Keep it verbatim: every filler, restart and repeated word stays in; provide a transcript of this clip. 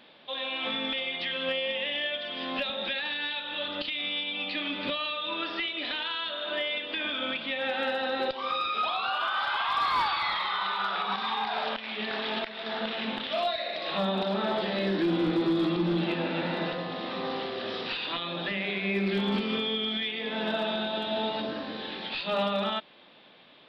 Hallelujah. Hallelujah.